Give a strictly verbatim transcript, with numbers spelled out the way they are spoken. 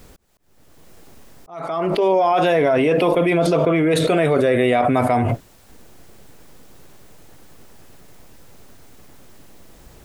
हाँ, काम तो आ जाएगा ये तो, कभी मतलब कभी वेस्ट तो नहीं हो जाएगा ये अपना काम।